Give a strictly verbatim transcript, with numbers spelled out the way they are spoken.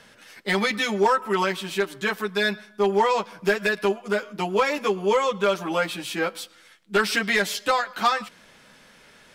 And we do work relationships different than the world, that, that the, that the way the world does relationships, there should be a stark contrast.